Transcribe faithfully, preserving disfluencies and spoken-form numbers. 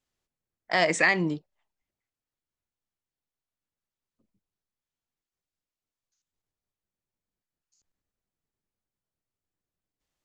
آه اسألني.